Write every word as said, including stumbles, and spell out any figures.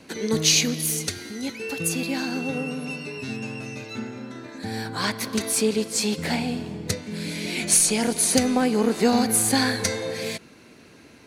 но чуть не потерял. От метели дикой сердце мое рвется.